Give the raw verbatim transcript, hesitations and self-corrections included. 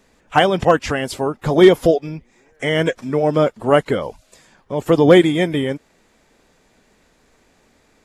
Highland Park transfer, Kalia Fulton, and Norma Greco. Well, for the Lady Indians,